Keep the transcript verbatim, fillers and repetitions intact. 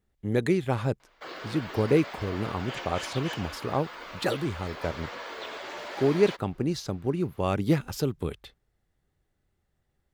مےٚ گٔیۍ راحت ز گۄڈے کھولنہٕ آمٕتۍ پارسلُک مسلہٕ آو جلدی حل کرنہٕ۔ کورئیر کمپنی سمبھول یہ واریاہ اصل پٲٹھۍ۔